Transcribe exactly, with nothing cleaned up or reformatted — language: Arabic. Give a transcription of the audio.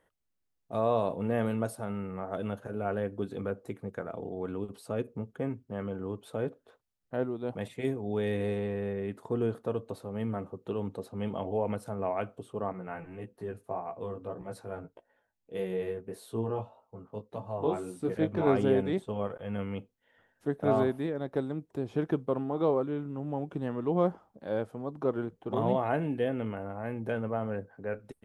اه، ونعمل مثلا، نخلي عليها الجزء بقى التكنيكال او الويب سايت، ممكن نعمل الويب سايت. حلو ده. ماشي، ويدخلوا يختاروا التصاميم، هنحط لهم تصاميم، او هو مثلا لو عاجبه صورة من على النت يرفع اوردر مثلا إيه بالصورة، ونحطها على بص، الجراب فكرة زي معين، دي صور انمي. فكرة زي اه، دي انا كلمت شركة برمجة وقالوا لي ان هم ممكن يعملوها آه، في متجر ما هو الكتروني. عندي انا ما انا عندي انا بعمل الحاجات دي.